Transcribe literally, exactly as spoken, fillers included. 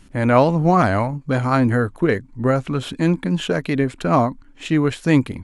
And all the while, behind her quick, breathless, inconsecutive talk, she was thinking.